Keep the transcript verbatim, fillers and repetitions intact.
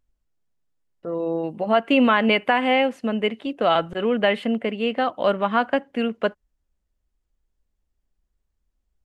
तो बहुत ही मान्यता है उस मंदिर की, तो आप जरूर दर्शन करिएगा। और वहां का तिरुपति